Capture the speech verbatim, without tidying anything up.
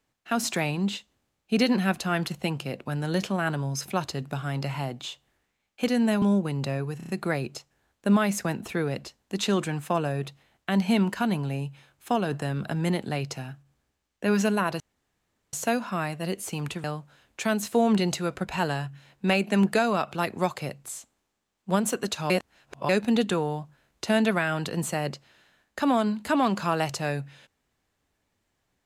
How strange. He didn't have time to think it when the little animals fluttered behind a hedge. Hidden their small window with the grate, the mice went through it, the children followed, and him cunningly followed them a minute later. There was a ladder so high that it seemed to reel, transformed into a propeller, made them go up like rockets. Once at the top, he opened a door, turned around and said, "Come on, come on, Carletto.